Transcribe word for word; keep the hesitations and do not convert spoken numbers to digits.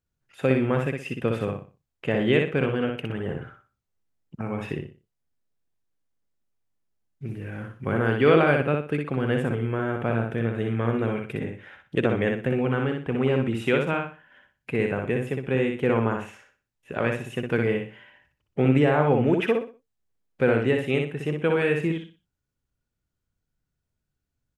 Soy más exitoso que ayer, pero menos que mañana. Algo así. Ya. Bueno, yo la verdad estoy como en esa misma para, estoy en esa misma onda porque yo también tengo una mente muy ambiciosa que también siempre quiero más. A veces siento que un día hago mucho, pero al día siguiente siempre voy a decir,